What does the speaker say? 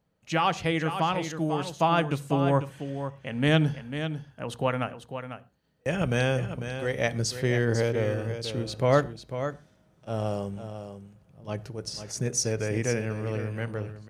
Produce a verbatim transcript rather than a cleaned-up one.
Josh Hader, Josh final Hader, scores final five, scores to four, five to four, and men, and men, that was quite a night. That was quite a night. Yeah, man. Yeah, man. Great atmosphere, Great atmosphere at uh, Truist Park. Park. Um, um, I liked what Snit said that he didn't really remember